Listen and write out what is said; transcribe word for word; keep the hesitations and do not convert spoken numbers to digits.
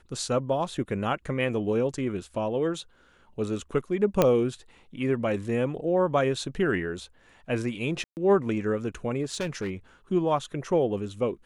The sub-boss, who could not command the loyalty of his followers, was as quickly deposed, either by them or by his superiors, as the ancient ward leader of the twentieth century who lost control of his vote.